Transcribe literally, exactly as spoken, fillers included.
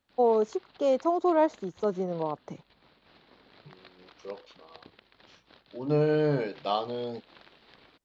더 쉽게 청소를 할 수 있어지는 것 같아. 음, 그렇구나. 오늘 나는